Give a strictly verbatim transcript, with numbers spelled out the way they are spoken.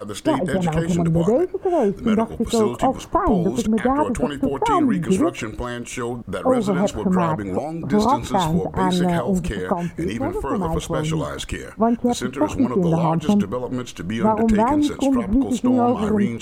The state ja, education department. The medical facility was proposed after a twenty fourteen reconstruction plan showed that residents were driving long distances for basic health care and even further for specialized care. The center is one of the largest developments to be undertaken since Tropical Storm Irene